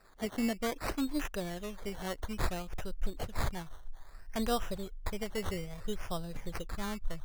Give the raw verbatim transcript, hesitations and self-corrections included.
taking the box from his girdle he helped himself to a pinch of snuff, and offered it to the vizier, who followed his example.